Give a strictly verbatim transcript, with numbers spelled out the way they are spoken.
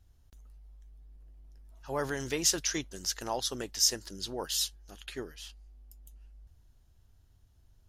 However, invasive treatments can also make the symptoms worse, not cure it.